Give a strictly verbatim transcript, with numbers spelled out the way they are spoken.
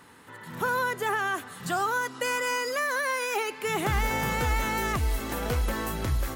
हो जहाँ जो तेरे